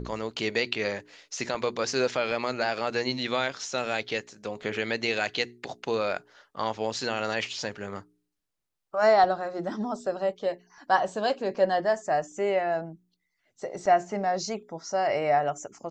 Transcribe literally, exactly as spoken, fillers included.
qu'on a au Québec, euh, c'est quand même pas possible de faire vraiment de la randonnée d'hiver sans raquettes. Donc, euh, je vais mettre des raquettes pour pas euh, enfoncer dans la neige tout simplement. Ouais, alors évidemment, c'est vrai que bah, c'est vrai que le Canada, c'est assez euh, c'est c'est assez magique pour ça. Et alors, ça- franchement,